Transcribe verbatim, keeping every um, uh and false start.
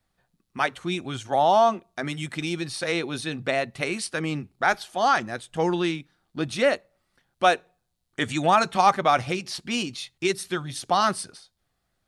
my tweet was wrong. I mean, you could even say it was in bad taste. I mean, that's fine. That's totally legit. But if you want to talk about hate speech, it's the responses.